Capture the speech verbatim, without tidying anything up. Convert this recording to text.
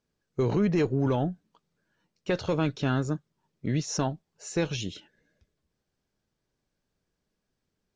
Rue des Roulants, quatre-vingt-quinze, huit cents Cergy